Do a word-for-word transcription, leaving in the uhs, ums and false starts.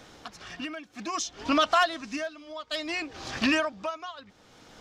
اللي ما نفذوش المطالب ديال المواطنين اللي ربما